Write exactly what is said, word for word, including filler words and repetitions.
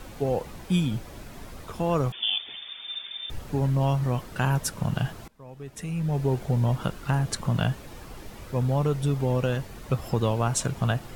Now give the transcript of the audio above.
با ای کار گناه را قطع کنه، رابطه ما با گناه قطع کنه و ما را دوباره به خدا وصل کنه.